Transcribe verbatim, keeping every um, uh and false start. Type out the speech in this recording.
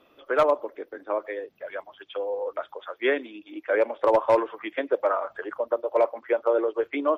Esperaba porque pensaba que, que habíamos hecho las cosas bien y, y que habíamos trabajado lo suficiente para seguir contando con la confianza de los vecinos